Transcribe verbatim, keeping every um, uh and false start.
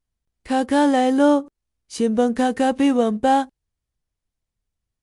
卡卡来喽，先帮卡卡配网吧。